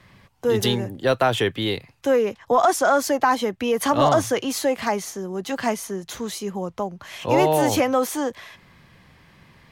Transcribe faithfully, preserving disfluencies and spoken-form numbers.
对对对，已经要大学毕业。对，我二十二岁大学毕业，差不多二十一岁开始、哦、我就开始出席活动，因为之前都是